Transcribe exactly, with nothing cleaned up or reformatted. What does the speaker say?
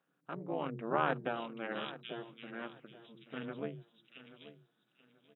I'm going to ride down there, Jackson answered suspendedly.